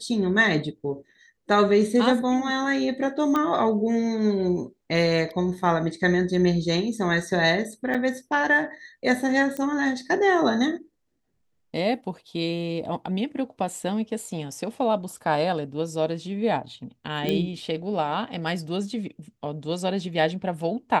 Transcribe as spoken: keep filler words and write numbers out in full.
postinho médico, talvez seja Ah, bom sim. ela ir para tomar algum, é, como fala, medicamento de emergência, um S O S, para ver se para essa reação alérgica dela, né? É, porque a a minha preocupação é que assim, ó, se eu for lá buscar ela, é duas horas de viagem. Aí Hum. chego lá, é mais duas, de vi- ó, duas horas de viagem para voltar.